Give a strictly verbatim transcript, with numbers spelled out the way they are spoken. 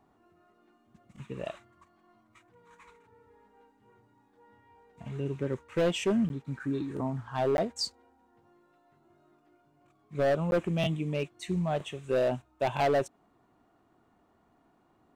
Look at that. A little bit of pressure, and you can create your own highlights. But I don't recommend you make too much of the, the highlights.